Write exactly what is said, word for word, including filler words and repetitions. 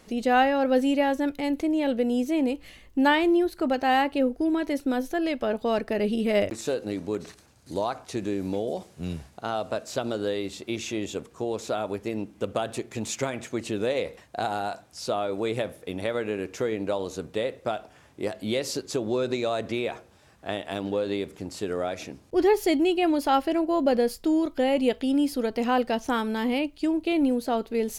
दी जाए और वज़ीर आज़म एंथनी अल्बनीज़े ने नाइन न्यूज़ को बताया कि हुकूमत इस मसले पर गौर कर रही है। Like to do more, mm. uh, but some of these issues, of course, are within the budget constraints which are there. Uh, so we have inherited a trillion dollars of debt, but yeah, yes, it's a worthy idea and, and worthy of consideration. उधर Sydney के मुसाफिरों को बदस्तूर गैर यकीनी सूरत हाल का सामना है क्योंकि new south Wales